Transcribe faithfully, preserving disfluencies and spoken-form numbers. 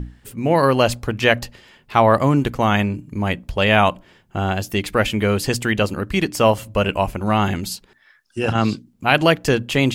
more or less project how our own decline might play out. Uh, as the expression goes, history doesn't repeat itself, but it often rhymes. Yes. Um, I'd like to change